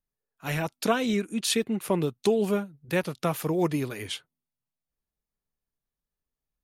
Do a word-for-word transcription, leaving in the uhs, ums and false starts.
Hy hat trije jier útsitten fan de tolve dêr't er ta feroardiele is.